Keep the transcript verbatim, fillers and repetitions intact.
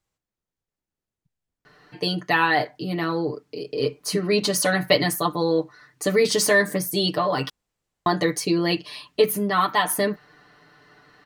I think that, you know, it, to reach a certain fitness level, to reach a certain physique, oh, like a month or two, like, it's not that simple.